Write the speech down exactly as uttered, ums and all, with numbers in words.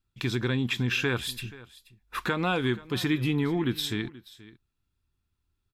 из ограниченной шерсти. В канаве посередине улицы